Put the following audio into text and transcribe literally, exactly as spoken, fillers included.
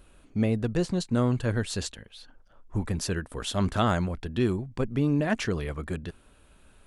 made the business known to her sisters, who considered for some time what to do, but being naturally of a good